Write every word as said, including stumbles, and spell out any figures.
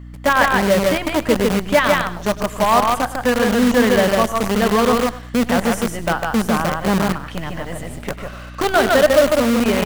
Taglia il tempo che dedichiamo gioco forza per raggiungere il posto di lavoro in caso si debba usare la macchina, per esempio. Con noi per approfondire